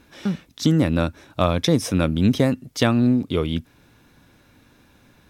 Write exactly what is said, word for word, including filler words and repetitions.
嗯，今年呢，呃，这次呢，明天将有一